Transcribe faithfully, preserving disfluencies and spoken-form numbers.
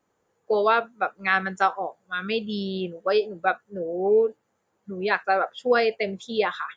กลัวว่าแบบงานมันจะออกมาไม่ดี หนูก็ หนูแบบ หนู หนูอยากจะแบบช่วยเต็มที่อะค่ะ